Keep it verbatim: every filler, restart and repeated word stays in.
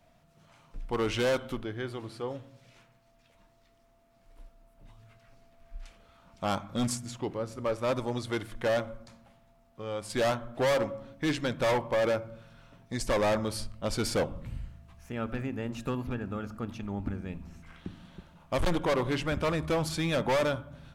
Projeto de resolução. Ah, antes, desculpa, antes de mais nada, vamos verificar uh, se há quórum regimental para instalarmos a sessão. Senhor presidente, todos os vereadores continuam presentes. Havendo quórum regimental, então, sim, agora